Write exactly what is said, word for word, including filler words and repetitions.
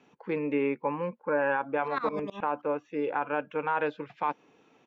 Quindi comunque abbiamo Cavolo. cominciato sì, a ragionare sul fatto